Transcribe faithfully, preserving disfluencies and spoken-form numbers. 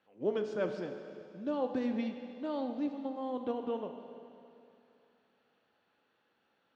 A woman steps in. No, baby, no, leave him alone. Don't, don't, don't.